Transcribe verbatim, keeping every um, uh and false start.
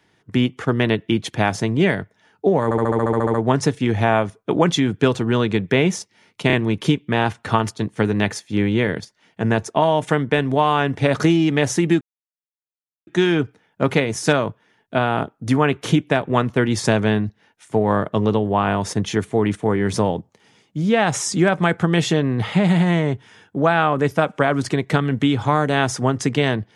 beat per minute each passing year? Or once if you have, once you've built a really good base, can we keep M A F constant for the next few years? And that's all from Benoit and Perry. Merci beaucoup. Okay, so uh, do you want to keep that one thirty-seven for a little while since you're forty-four years old? Yes, you have my permission. Hey, hey, hey. Wow, they thought Brad was going to come and be hard ass once again.